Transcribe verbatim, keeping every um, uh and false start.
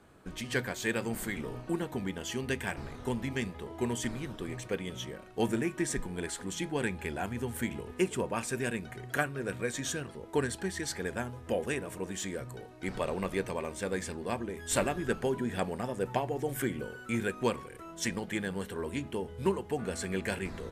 Salchicha casera Don Filo, una combinación de carne, condimento, conocimiento y experiencia. O deleítese con el exclusivo arenque Lami Don Filo, hecho a base de arenque, carne de res y cerdo, con especias que le dan poder afrodisíaco. Y para una dieta balanceada y saludable, salami de pollo y jamonada de pavo Don Filo. Y recuerde, si no tiene nuestro loguito, no lo pongas en el carrito.